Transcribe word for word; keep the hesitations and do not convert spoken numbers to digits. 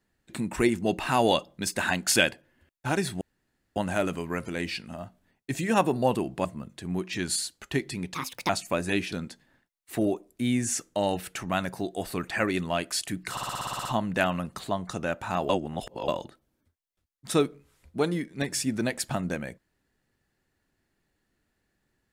can crave more power, Mister Hank said. That is one hell of a revelation, huh? If you have a model government in which is predicting catastrophization for ease of tyrannical authoritarian likes to come down and clunker their power on the whole world. So when you next see the next pandemic,